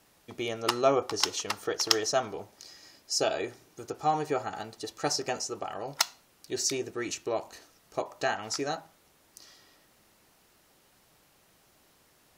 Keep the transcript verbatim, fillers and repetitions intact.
be in the lower position for it to reassemble. So, with the palm of your hand, just press against the barrel, you'll see the breech block pop down, see that?